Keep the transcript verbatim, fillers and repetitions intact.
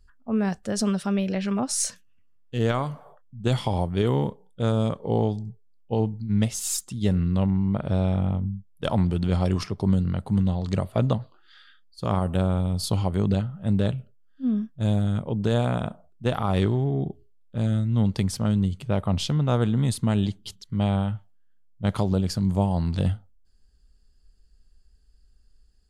å møte sånne familier som oss? Ja, det har vi jo, og, og mest gjennom det anbudet vi har i Oslo kommune med kommunal gravferd, da. Så, er det, så har vi jo det en del. Mm. Og det, det er jo noen ting som er unike der kanskje, men det er veldig mye som er likt med, med jeg kaller det liksom vanlig